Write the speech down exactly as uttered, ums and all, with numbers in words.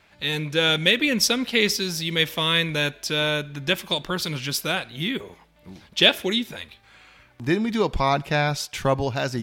And uh, maybe in some cases you may find that uh, the difficult person is just that, you. Jeff, what do you think? Didn't we do a podcast, Trouble Has a